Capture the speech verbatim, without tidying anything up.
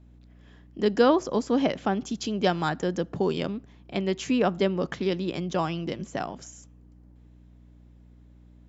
the girls also had fun teaching their mother the poem and the three of them were clearly enjoying themselves